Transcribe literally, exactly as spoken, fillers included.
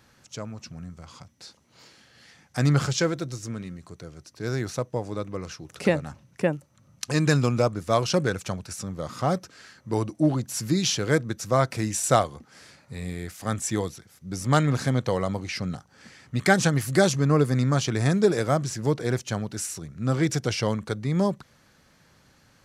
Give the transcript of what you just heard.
תשע מאות שמונים ואחת. אני מחשבת את הזמנים, היא כותבת. תראה, היא עושה פה עבודת בלשות. כן, כוונה. כן. הנדל נולדה בוורשה ב-אלף תשע מאות עשרים ואחת, בעוד אורי צבי שרת בצבא הקיסר, פרנץ יוזף, בזמן מלחמת העולם הראשונה. מכאן שהמפגש בינו לבין אמה של הנדל אירע בסביבות אלף תשע מאות עשרים. נריץ את השעון קדימה.